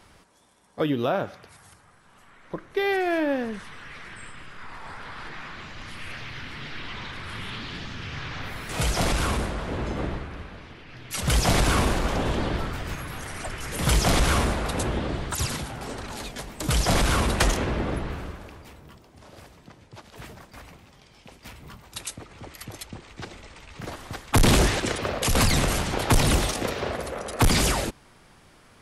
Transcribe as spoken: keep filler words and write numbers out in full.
Oh, you left. ¿Por qué?